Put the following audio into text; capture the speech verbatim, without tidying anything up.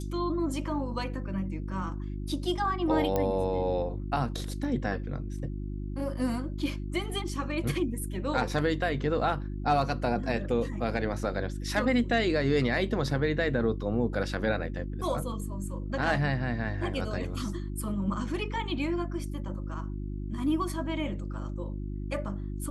人の時間を奪いたくないというか、聞き側に回りたいんですね。ああ、聞きたいタイプなんですね。うんうん、全然喋りたいんですけど。あ、喋りたいけど、あ、あ、分かった分かった。えっと、わかりますわかります。喋りたいがゆえに相手も喋りたいだろうと思うから喋らないタイプですか？そうそうそうそう。だから、はいはいはいはい、はい。だけど、やっぱ、その、アフリカに留学してたとか、何語喋れるとかだと、やっぱ、